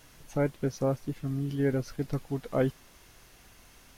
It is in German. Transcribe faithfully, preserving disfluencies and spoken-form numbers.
Zur Zeit besaß die Familie das Rittergut Aichen.